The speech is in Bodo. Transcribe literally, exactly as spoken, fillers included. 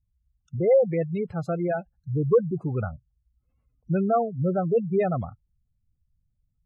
बे बेटनि थासारिया जोबोद दुखु गोनां। नोंनाव मोजां बेट गैया नामा?